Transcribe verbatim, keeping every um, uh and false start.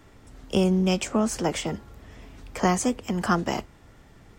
in Natural Selection: Classic and Combat.